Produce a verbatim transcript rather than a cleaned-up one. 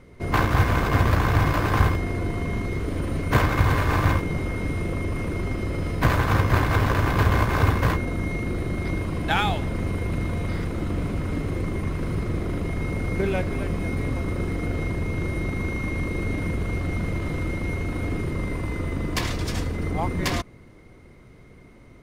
Down. Lagi lagi. Oke.